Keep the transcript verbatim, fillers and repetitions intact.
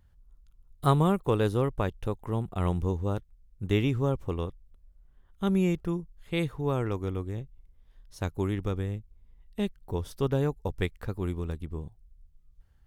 আমাৰ কলেজৰ পাঠ্যক্ৰম আৰম্ভ হোৱাত দেৰি হোৱাৰ ফলত আমি এইটো শেষ হোৱাৰ লগে লগে চাকৰিৰ বাবে এক কষ্টদায়ক অপেক্ষা কৰিব লাগিব।